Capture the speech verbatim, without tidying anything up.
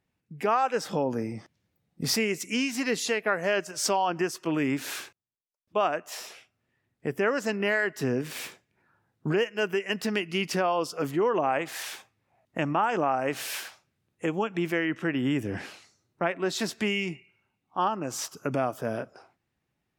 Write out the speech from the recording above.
God is holy. You see, it's easy to shake our heads at Saul in disbelief, but if there was a narrative written of the intimate details of your life and my life, it wouldn't be very pretty either, right? Let's just be honest about that.